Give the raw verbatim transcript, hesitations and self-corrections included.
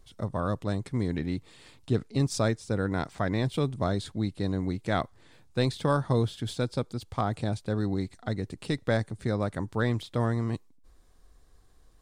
of our Upland community, give insights that are not financial advice week in and week out. Thanks to our host who sets up this podcast every week, I get to kick back and feel like I'm brainstorming